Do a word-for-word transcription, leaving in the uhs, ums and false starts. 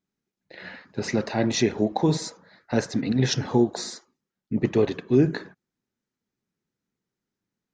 Das lateinische "hocus" heißt im Englischen "hoax" und bedeutet Ulk.